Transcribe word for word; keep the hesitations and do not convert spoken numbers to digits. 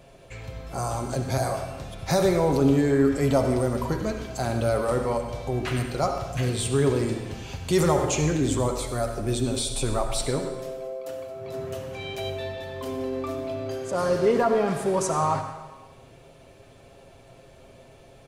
um, and power. Having all the new E W M equipment and our robot all connected up has really given opportunities right throughout the business to upskill. So the E W M Force Arc